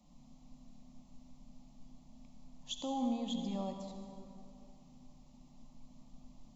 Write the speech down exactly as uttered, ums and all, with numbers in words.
что умеешь делать